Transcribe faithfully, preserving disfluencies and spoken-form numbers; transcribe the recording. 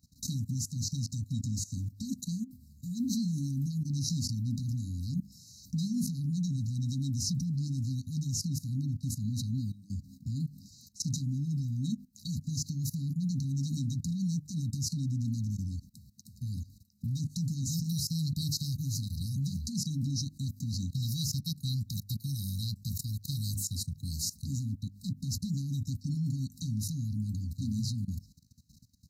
Campus das Institutos Caltech, oggi vengono decise di parlare di una forma dove praticamente si può dire che adesso stanno che stanno sognando, eh? Si chiama neuroni e questa forma di praticamente permette alle persone di dimagrire. Eh, detto questo, semplice è così, detto semplice è così. Ma voi sapete in particolare per fare chiarezza su questo. Esatto, e per spiegare che comunque è un farmaco, quindi insomma,